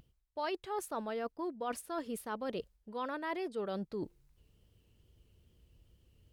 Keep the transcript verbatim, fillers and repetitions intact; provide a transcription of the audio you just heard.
ପଇଠ ସମୟକୁ ବର୍ଷ ହିସାବରେ ଗଣନାରେ ଯୋଡ଼ନ୍ତୁ ।